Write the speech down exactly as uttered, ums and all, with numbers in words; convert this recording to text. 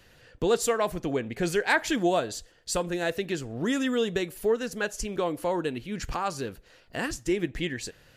But let's start off with the win, because there actually was something I think is really, really big for this Mets team going forward and a huge positive, and that's David Peterson.